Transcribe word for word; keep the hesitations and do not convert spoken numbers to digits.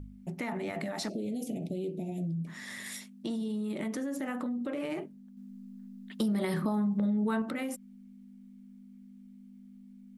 a medida que vaya pudiendo se la puedo ir pagando. Y entonces se la compré y me la dejó un buen precio.